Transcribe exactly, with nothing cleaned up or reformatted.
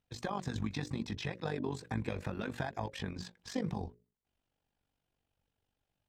For starters, we just need to check labels and go for low-fat options. Simple.